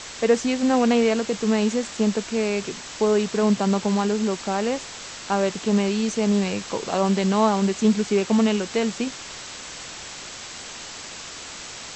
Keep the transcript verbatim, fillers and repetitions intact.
Pero sí es una buena idea lo que tú me dices. Siento que que puedo ir preguntando como a los locales, a ver qué me dicen y me, co- a dónde no, a dónde sí, inclusive como en el hotel, ¿sí?